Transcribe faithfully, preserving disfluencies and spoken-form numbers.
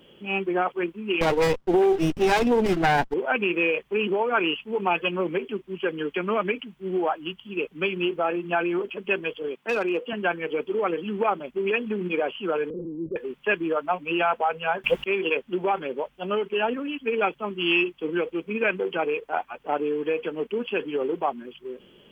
နင်းပြီးတော့ပြည်ကြီးတွေကလည်းဟိုဒီတရားရုံးတွေမှာဟိုအဲ့ဒီတဲ့ပြည်ဘောကတွေရှိမှကျွန်တော်မိတ္တူကူးချက်မျိုးကျွန်တော်ကမိတ္တူကူးကိုအရေးကြီးတယ်မိမေပါရီညာတွေကိုအချက်တက်မယ်ဆိုရင်အဲ့ဒါတွေကကြံ့ကြံ့နေဆိုသူတို့ကလည်းလူရမယ်သူလည်းလူနေတာရှိပါတယ်ဆက်ပြီးတော့နောက်နေရာပါညာခက်ခဲလေလူရမယ်ပေါ့ကျွန်တော်တရားရုံးကြီးလေးလာစောင့်ကြည့်ဆိုပြီးတော့သူသိတဲ့လောက်ကြတဲ့အားတွေကိုလည်းကျွန်တော်တိုးချက်ပြီးတော့လုပ်ပါမယ်ဆို